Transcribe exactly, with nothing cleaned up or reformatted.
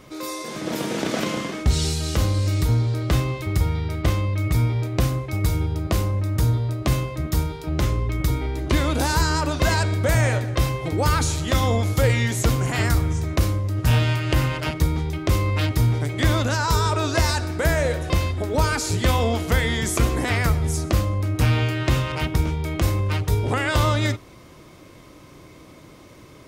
Wash your face and hands. Get out of that bed. Wash your face and hands. Well, you